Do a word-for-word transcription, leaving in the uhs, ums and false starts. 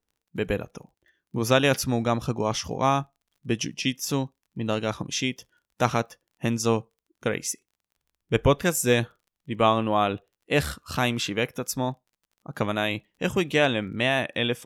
בבלאטור. גוזלי עצמו הוא גם חגורה שחורה בג'ו-ג'יטסו מדרגה חמישית תחת הנזו גרייסי. בפודקאסט זה דיברנו על איך חיים שיווק את עצמו, הכוונה היא איך הוא הגיע ל-מאה אלף